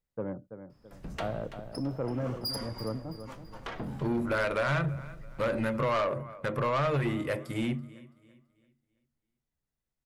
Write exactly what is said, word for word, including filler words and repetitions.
También, también, también. Ah, ¿conoces alguna de las compañías peruanas? Uf, la verdad, no, no he probado. No he probado y aquí